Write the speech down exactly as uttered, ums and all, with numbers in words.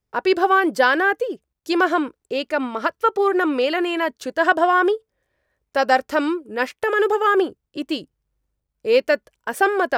अपि भवान् जानाति किमहं एकं महत्त्वपूर्णं मेलनेन च्युतः भवामि, तदर्थं नष्टम् अनुभवामि इति? एतत् असम्मतम्।